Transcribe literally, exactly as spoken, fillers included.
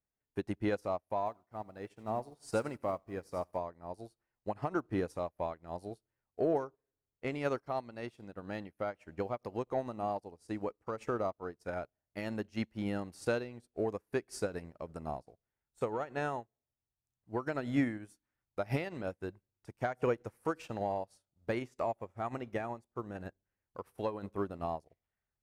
fifty P S I fog or combination nozzles, seventy-five P S I fog nozzles, one hundred P S I fog nozzles, or any other combination that are manufactured. You'll have to look on the nozzle to see what pressure it operates at and the G P M settings or the fixed setting of the nozzle. So right now, we're going to use the hand method to calculate the friction loss based off of how many gallons per minute are flowing through the nozzle.